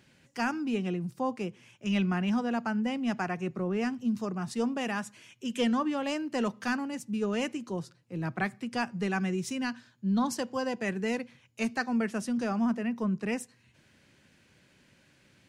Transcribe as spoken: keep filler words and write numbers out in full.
cambien el enfoque en el manejo de la pandemia para que provean información veraz y que no violente los cánones bioéticos en la práctica de la medicina. No se puede perder esta conversación que vamos a tener con tres